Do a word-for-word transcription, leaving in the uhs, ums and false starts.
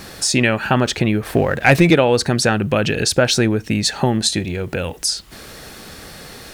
So, you know, how much can you afford? I think it always comes down to budget, especially with these home studio builds.